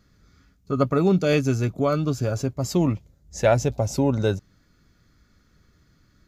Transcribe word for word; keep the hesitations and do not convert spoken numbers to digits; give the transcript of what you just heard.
Entonces la pregunta es, ¿desde cuándo se hace pasul? Se hace pasul desde